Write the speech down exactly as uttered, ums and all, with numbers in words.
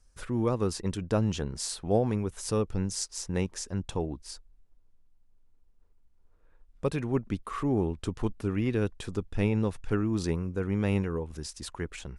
threw others into dungeons swarming with serpents, snakes, and toads. But it would be cruel to put the reader to the pain of perusing the remainder of this description.